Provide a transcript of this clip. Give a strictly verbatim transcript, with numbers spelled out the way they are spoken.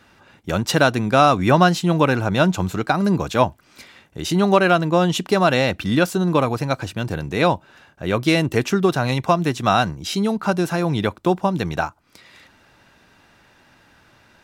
연체라든가 위험한 신용거래를 하면 점수를 깎는 거죠. 신용거래라는 건 쉽게 말해 빌려 쓰는 거라고 생각하시면 되는데요. 여기엔 대출도 당연히 포함되지만 신용카드 사용 이력도 포함됩니다.